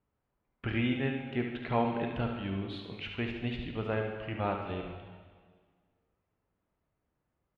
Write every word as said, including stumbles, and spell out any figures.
Brinin gibt kaum Interviews und spricht nicht über sein Privatleben.